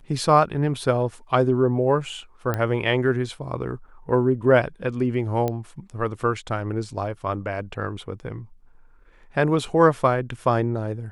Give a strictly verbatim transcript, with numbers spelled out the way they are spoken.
He sought in himself either remorse for having angered his father or regret at leaving home for the first time in his life on bad terms with him, and was horrified to find neither.